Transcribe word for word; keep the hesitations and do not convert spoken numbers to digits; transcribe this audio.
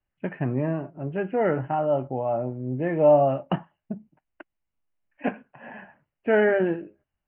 这肯定，嗯，这就是他的锅，你这个就是